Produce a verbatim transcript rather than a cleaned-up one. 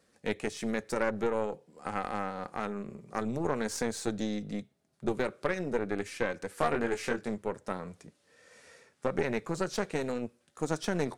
e che ci metterebbero a, a, a, al muro, nel senso di, di dover prendere delle scelte, fare delle scelte importanti. Va bene, cosa c'è che non, cosa c'è nel